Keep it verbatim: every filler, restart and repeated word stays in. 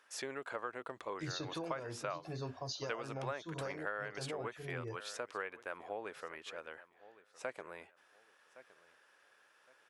soon recovered her composure and was quite herself. There was a blank between her and Mister Wickfield which separated them wholly from each other. Secondly,